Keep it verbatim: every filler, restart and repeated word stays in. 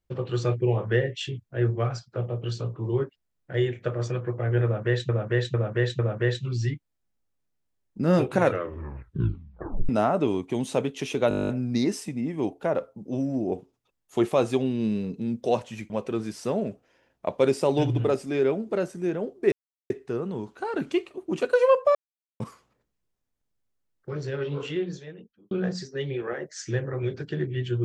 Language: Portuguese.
tá patrocinado por uma Bet, aí o Vasco tá patrocinado por outro, aí ele tá passando a propaganda da Bet, da Bet, da Bet, da Bet, do Zico. Não, cara, nada, que eu não sabia que tinha chegado nesse nível. Cara, o foi fazer um, um corte de uma transição, apareceu a logo do Uhum. Brasileirão, Brasileirão betano. Cara, que, que- onde é que a gente vai Pois é, hoje em dia eles vendem tudo, né? Esses naming rights lembra muito aquele vídeo